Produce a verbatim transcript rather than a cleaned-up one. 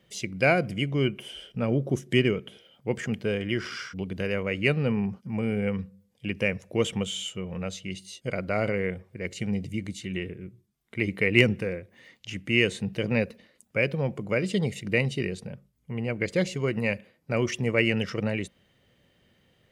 всегда двигают науку вперед. В общем-то, лишь благодаря военным мы летаем в космос, у нас есть радары, реактивные двигатели, клейкая лента, джи пи эс, интернет. Поэтому поговорить о них всегда интересно. У меня в гостях сегодня научный военный журналист.